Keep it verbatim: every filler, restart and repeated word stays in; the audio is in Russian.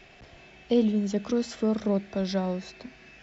эльвин закрой свой рот пожалуйста